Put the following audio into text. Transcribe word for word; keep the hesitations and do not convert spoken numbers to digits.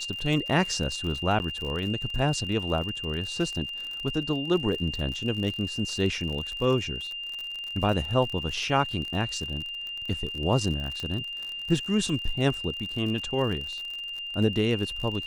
obtained access to his laboratory in the capacity of laboratory assistant with the deliberate intention of making sensational exposures. And by the help of a shocking accident, if it was an accident, his gruesome pamphlet became notorious. On the day of its publication,